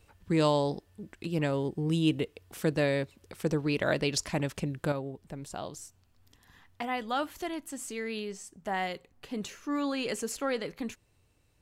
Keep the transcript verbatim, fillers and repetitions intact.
real, you know, lead for the for the reader. They just kind of can go themselves. And I love that it's a series that can truly, is a story that can